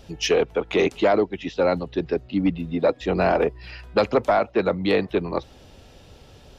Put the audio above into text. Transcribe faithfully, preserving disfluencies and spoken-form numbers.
cioè, perché è chiaro che ci saranno tentativi di dilazionare. D'altra parte l'ambiente non ha